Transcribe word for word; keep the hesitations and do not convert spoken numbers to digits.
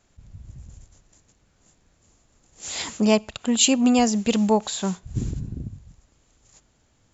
блядь подключи меня к сбербоксу